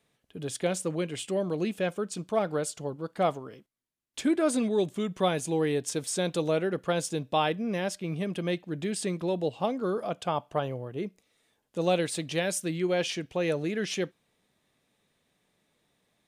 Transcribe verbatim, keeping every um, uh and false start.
to discuss the winter storm relief efforts and progress toward recovery. Two dozen World Food Prize laureates have sent a letter to President Biden asking him to make reducing global hunger a top priority. The letter suggests the U S should play a leadership